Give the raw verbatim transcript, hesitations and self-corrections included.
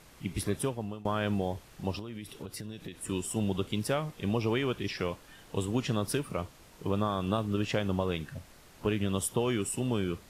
І після цього ми маємо можливість оцінити цю суму до кінця, і може виявити, що озвучена цифра, вона надзвичайно маленька, порівняно з тою сумою,